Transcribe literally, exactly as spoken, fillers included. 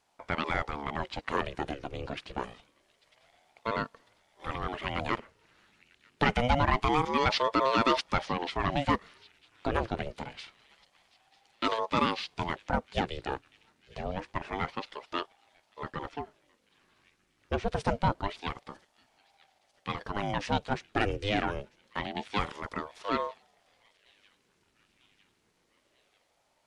tapi kelihatan menakjubkan itu dari Domingo Estival. Bueno, no nos vamos a engañar. Pretendemos retener la sintonía de esta famosura amiga con algo de interés. El interés de la propia vida de unos personajes que usted no conoció. Nosotros tampoco, es cierto. Pero como en nosotros prendieron al iniciar la producción,